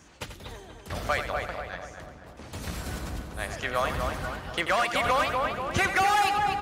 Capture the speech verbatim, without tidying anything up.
Don't fight, don't fight. Nice. Nice, keep going. Keep going, keep going. Keep going!